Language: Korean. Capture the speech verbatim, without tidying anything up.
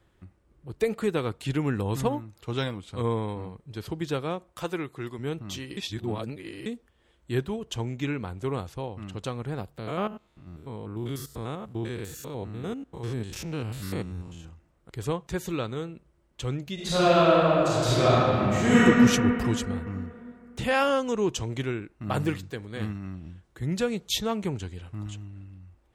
뭐 탱크에다가 기름을 넣어서 음, 저장해 놓죠. 어, 음. 이제 소비자가 카드를 긁으면 찌시도안 음. 얘도 전기를 만들어놔서 음. 저장을 해놨다가 음. 어, 로드나 노드에서 없는 음. 충전을 음. 그래서 테슬라는 전기차 자체가 효율도 구십오 퍼센트지만 음. 태양으로 전기를 음. 만들기 때문에 음. 굉장히 친환경적이라는 음. 거죠.